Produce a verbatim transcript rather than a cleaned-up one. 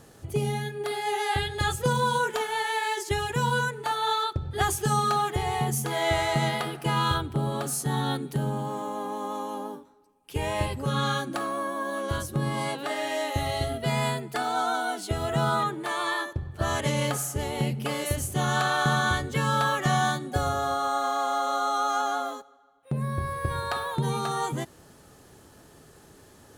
Tienden las flores, llorona, las flores del campo santo, que cuando las mueve el viento, llorona, parece que están llorando. No de